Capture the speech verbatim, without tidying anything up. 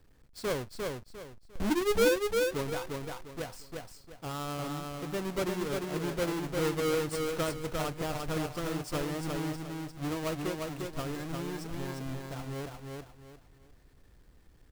So, so, so, so. Going back, going back. Yes, yes. Um, if anybody, anybody, anybody, anybody, subscribe to the podcast, tell your friends, tell your enemies. You don't like it, like it, tell your enemies, and that will.